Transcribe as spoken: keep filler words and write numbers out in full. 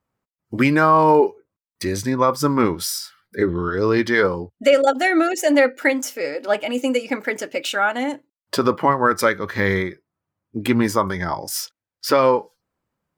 We know Disney loves a moose. They really do. They love their moose and their print food. Like anything that you can print a picture on it. To the point where it's like, okay, give me something else. So